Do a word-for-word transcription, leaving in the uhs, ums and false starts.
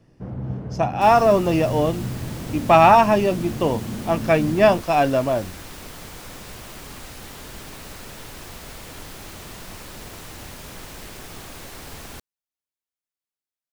Sa araw na yaon, ipahahayag nito ang kanyang kaalaman.